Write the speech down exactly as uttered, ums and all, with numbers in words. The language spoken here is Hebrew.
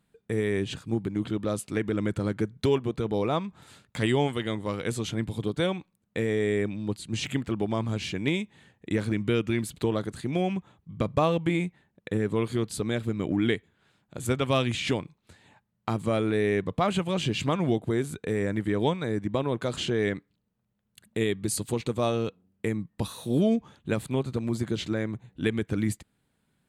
שחתמו בניוקליר בלאסט, לייבל המטל הגדול ביותר בעולם, כיום וגם כבר עשר שנים פחות או יותר, משיקים את אלבומם השני, יחד עם בירד דרימס בתור להקת חימום, בברבי, והולך להיות שמח ומעולה. אז זה דבר ראשון. אבל בפעם שעברה שהשמענו Walkways, אני וירון, דיברנו על כך שבסופו של דבר הם בחרו להפנות את המוזיקה שלהם למטליסטים.